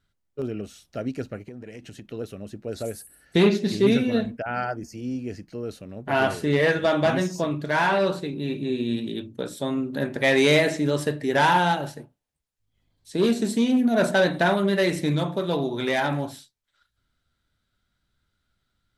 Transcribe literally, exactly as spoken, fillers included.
de los tabiques para que queden derechos y todo eso, ¿no? Si puedes, ¿sabes? Sí, sí, sí. Con la mitad y sigues y todo eso, ¿no? Porque así es, van, van es... encontrados y, y, y pues son entre diez y doce tiradas. Sí, sí, sí, nos las aventamos, mira, y si no, pues lo googleamos.